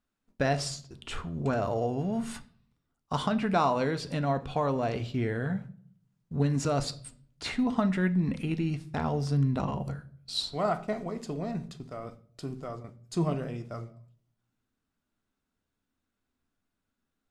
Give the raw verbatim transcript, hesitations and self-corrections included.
best twelve. one hundred dollars in our parlay here wins us two hundred eighty thousand dollars. Wow, I can't wait to win two thousand, two hundred eighty thousand dollars.